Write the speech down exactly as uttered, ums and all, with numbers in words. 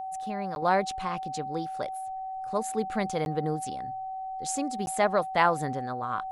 carrying a large package of leaflets, closely printed in Venusian. There seemed to be several thousand in the lot.